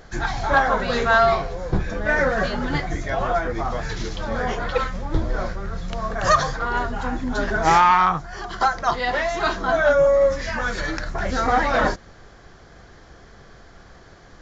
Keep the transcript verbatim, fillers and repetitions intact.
Probably about fifteen minutes. um, jumping jacks. Ah! Yeah. It's alright.